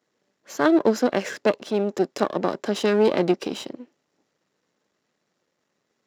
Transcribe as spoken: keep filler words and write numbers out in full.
some also expect him to talk about tertiary education